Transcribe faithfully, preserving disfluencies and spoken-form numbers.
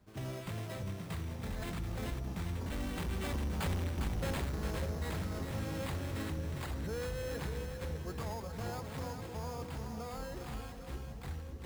Hey, we're gonna have some fun tonight.